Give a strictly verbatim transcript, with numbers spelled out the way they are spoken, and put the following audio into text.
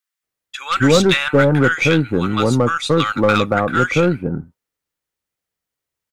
To understand, to understand recursion, recursion, one must first learn about recursion. recursion.